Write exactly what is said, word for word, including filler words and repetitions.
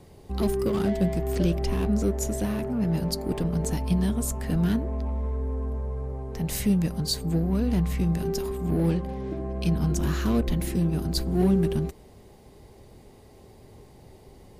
aufgeräumt und gepflegt haben sozusagen, wenn wir uns gut um unser Inneres kümmern, dann fühlen wir uns wohl, dann fühlen wir uns auch wohl in unserer Haut, dann fühlen wir uns wohl mit uns.